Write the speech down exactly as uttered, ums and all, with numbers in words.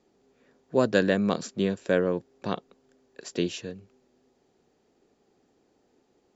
what are the landmarks near Farrer Park Station